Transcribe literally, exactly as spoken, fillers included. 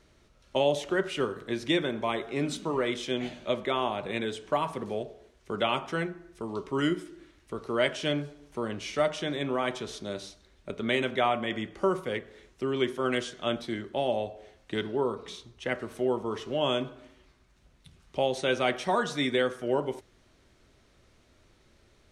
All Scripture is given by inspiration of God and is profitable for doctrine, for reproof, for correction, for instruction in righteousness, that the man of God may be perfect, thoroughly furnished unto all good works. Chapter four, verse one, Paul says, I charge thee therefore before